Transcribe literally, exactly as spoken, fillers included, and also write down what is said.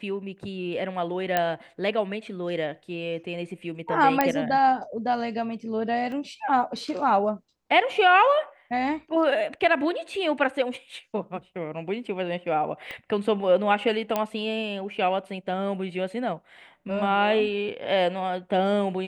filme que era uma loira, legalmente loira, que tem nesse filme Ah, também, que mas o era. da, o da Legalmente Loura era um chia- chihuahua. Era um chihuahua? É? Por- Porque era bonitinho pra ser um chihuahua. Era um bonitinho pra ser um chihuahua. Porque eu não sou, eu não acho ele tão assim, o chihuahua assim, tão bonitinho assim, não. Mas, Aham. é, não é tão bonitinho.